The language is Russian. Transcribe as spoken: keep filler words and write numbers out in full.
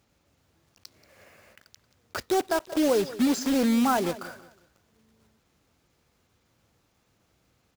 Кто такой Муслим Малик?